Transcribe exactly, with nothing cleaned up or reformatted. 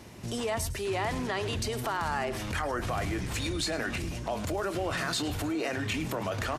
E S P N ninety-two point five. Powered by Infuse Energy. Affordable, hassle-free energy from a company.